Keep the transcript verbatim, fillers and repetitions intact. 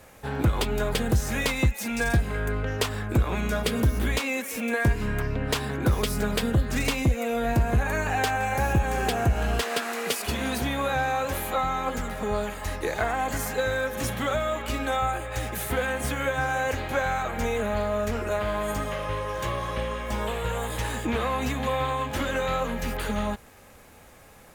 No, I'm not gonna sleep tonight. No, I'm not gonna breathe tonight. No, it's not gonna be alright. Excuse me while I fall apart. Yeah, I deserve this broken heart. Your friends are right about me all along. No, you won't, but I'll be caught.